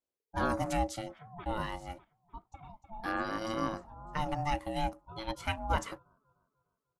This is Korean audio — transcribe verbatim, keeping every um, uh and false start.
아, 그치, 그치. 어, 알지. 아, 아, 근데 그게 내가 찰 거야, 자,